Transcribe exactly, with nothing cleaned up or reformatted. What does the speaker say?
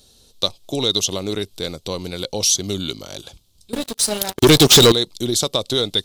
kuljetusalan yrittäjänä toimineelle Ossi Myllymäelle. Yrityksellä? Yrityksellä oli yli sata työntekijää.